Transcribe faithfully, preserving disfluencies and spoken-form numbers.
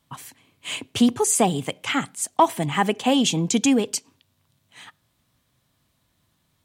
People say that cats often have occasion to do it.